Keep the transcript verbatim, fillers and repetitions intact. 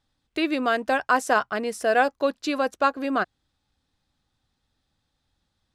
ती विमानतळ आसा आनी सरळ कोच्ची वचपाक विमान